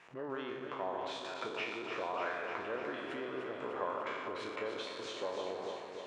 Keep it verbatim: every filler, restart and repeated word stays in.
Marie promised that she would try, but every feeling of her heart was against the struggle.